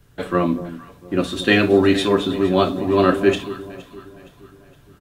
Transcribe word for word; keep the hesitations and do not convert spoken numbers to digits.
from, you know, sustainable resources. We want we want our fish to